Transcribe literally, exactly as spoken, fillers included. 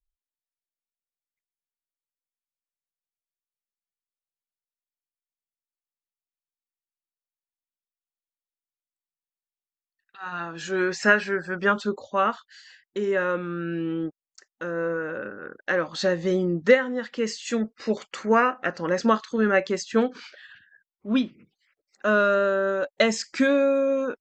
Ah, je, ça, je veux bien te croire. Et euh, euh, alors, j'avais une dernière question pour toi. Attends, laisse-moi retrouver ma question. Oui. Euh, est-ce que